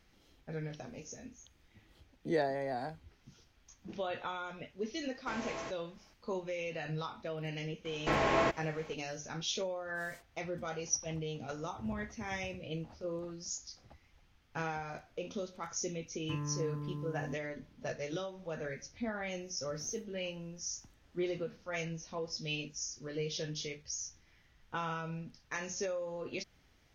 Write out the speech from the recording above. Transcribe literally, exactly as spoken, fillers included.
I don't know if that makes sense. Yeah, yeah, yeah. But um, within the context of COVID and lockdown and anything and everything else, I'm sure everybody's spending a lot more time in closed, uh, in close proximity to people that they're that they love, whether it's parents or siblings, really good friends, housemates, relationships, um, and so you're